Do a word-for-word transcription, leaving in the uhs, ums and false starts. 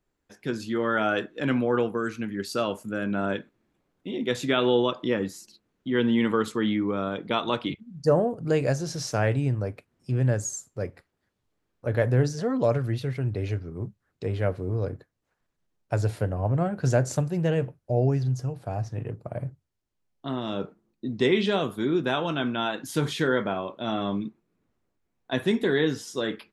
because you're uh, an immortal version of yourself, then uh, yeah, I guess you got a little luck. Yeah, it's- you're in the universe where you uh, got lucky. Don't like as a society and like even as like like I, there's there a lot of research on deja vu, deja vu, like as a phenomenon, because that's something that I've always been so fascinated by. Uh, Deja Vu, that one I'm not so sure about. Um, I think there is like